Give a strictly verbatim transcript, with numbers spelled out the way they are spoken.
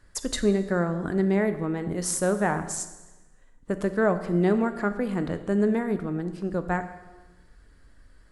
between a girl and a married woman is so vast that the girl can no more comprehend it than the married woman can go back